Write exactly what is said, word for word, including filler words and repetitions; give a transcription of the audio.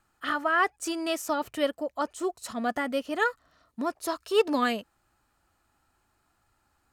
आवाज चिन्ने सफ्टवेयरको अचूक क्षमता देखेर म चकित भएँ।